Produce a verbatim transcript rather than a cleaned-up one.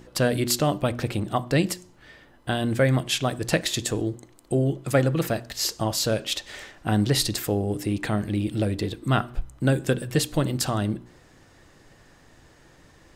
So you'd start by clicking Update, and very much like the texture tool, all available effects are searched and listed for the currently loaded map. Note that at this point in time,